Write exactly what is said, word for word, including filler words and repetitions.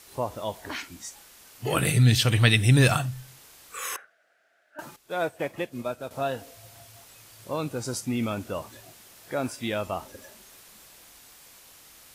Pforte aufgespießt. Boah, der Himmel, schaut euch mal den Himmel an. Da ist der Klippenwasserfall. Und es ist niemand dort. Ganz wie erwartet.